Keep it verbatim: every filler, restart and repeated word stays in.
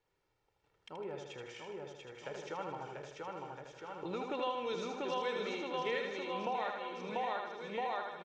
Oh yes, church. Oh yes, church. That's John Mark. That's John Mark. That's John Mark. Luke alone was Luke alone with me. Give me Mark. Mark. Mark.